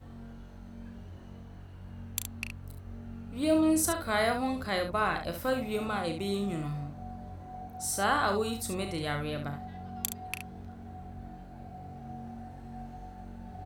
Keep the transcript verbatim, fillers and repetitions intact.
Wiem nsakaya ho nkae ba efa wiem a ebe yinwuno ho. Saa awo yi tumi de yare ba.